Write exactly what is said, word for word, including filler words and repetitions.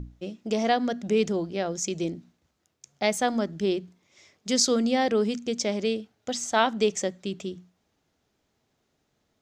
गहरा मतभेद हो गया उसी दिन। ऐसा मतभेद जो सोनिया रोहित के चेहरे पर साफ देख सकती थी।